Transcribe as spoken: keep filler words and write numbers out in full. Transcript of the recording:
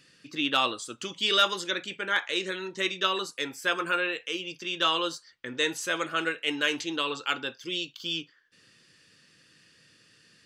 three dollars. So two key levels you gotta keep an eye, eight hundred thirty dollars and seven hundred eighty-three dollars, and then seven hundred nineteen dollars are the three key